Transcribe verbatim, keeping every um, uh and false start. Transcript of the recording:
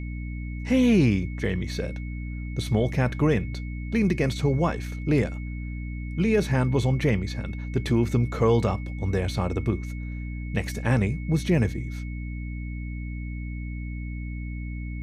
"Hey," Jamie said. The small cat grinned, leaned against her wife, Leah. Leah's hand was on Jamie's hand, the two of them curled up on their side of the booth. Next to Annie was Genevieve.